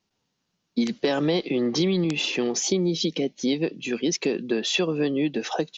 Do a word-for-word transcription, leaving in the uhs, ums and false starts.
Il permet une diminution significative du risque de survenue de fracture.